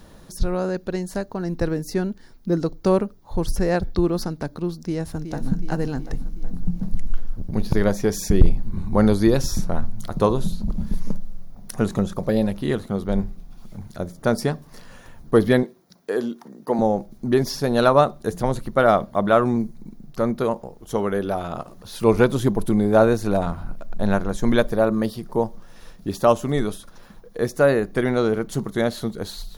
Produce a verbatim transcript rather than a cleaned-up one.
Nuestra rueda de prensa con la intervención del doctor José Arturo Santa Cruz Díaz Santana. Adelante. Muchas gracias y buenos días a, a todos, a los que nos acompañan aquí, a los que nos ven a distancia. Pues bien, el, como bien se señalaba, estamos aquí para hablar un tanto sobre la, los retos y oportunidades de la, en la relación bilateral México y Estados Unidos. Este término de retos y oportunidades es, es